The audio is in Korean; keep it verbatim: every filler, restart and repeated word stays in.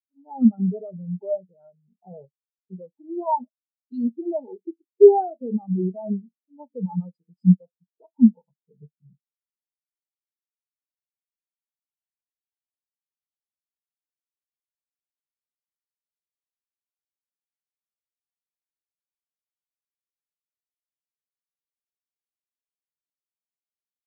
생명을 만들어낸 거에 대한 어 그거 생명 이 생명을 어떻게 키워야 되나 뭐 이런 생각도 많아지고 진짜 복잡한 것 같아요 요즘에.